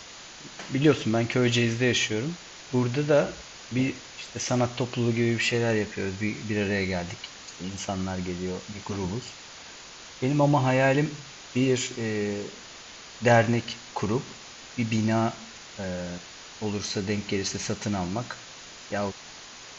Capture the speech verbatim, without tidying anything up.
biliyorsun ben Köyceğiz'de yaşıyorum. Burada da bir işte sanat topluluğu gibi bir şeyler yapıyoruz. Bir, bir araya geldik. İşte insanlar geliyor, bir grubuz. Benim ama hayalim bir e, dernek kurup bir bina e, olursa denk gelirse satın almak. Ya